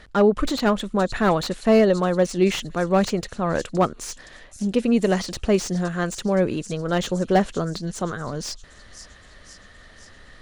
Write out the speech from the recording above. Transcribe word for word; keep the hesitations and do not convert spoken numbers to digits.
I will put it out of my power to fail in my resolution by writing to Clara at once, and giving you the letter to place in her hands tomorrow evening, when I shall have left London some hours.